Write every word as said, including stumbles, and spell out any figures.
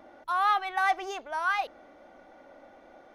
เออไปเลยไปหยิบเลย